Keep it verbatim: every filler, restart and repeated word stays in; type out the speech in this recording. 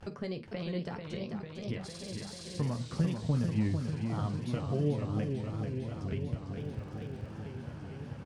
a clinic been adapting? Yes, yes. From a clinic point of view, um, so all electric